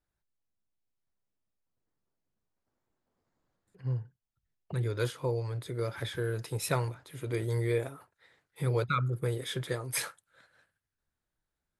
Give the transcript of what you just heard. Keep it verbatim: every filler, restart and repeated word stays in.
嗯，那有的时候我们这个还是挺像的，就是对音乐啊，因为我大部分也是这样子。